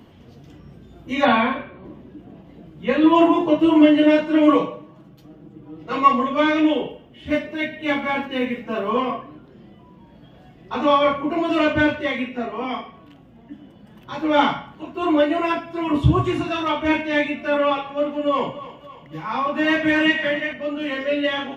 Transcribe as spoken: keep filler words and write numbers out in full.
ಈಗ ಎಲ್ಲರಿಗೂ ಕೊತ್ತೂರು ಮಂಜುನಾಥ್ರವರು ನಮ್ಮ ಮುಳಬಾಗಿಲು ಕ್ಷೇತ್ರಕ್ಕೆ ಅಭ್ಯರ್ಥಿಯಾಗಿರ್ತಾರೋ ಅಥವಾ ಅವರ ಕುಟುಂಬದವರು ಅಭ್ಯರ್ಥಿಯಾಗಿರ್ತಾರೋ ಅಥವಾ ಕೊತ್ತೂರು ಮಂಜುನಾಥ್ರವರು ಸೂಚಿಸಿದವರು ಅಭ್ಯರ್ಥಿಯಾಗಿರ್ತಾರೋ ಅಲ್ಲಿವರೆಗೂ ಯಾವುದೇ ಬೇರೆ ಕ್ಯಾಂಡಿಡೇಟ್ ಬಂದು ಎಂ ಎಲ್ ಎ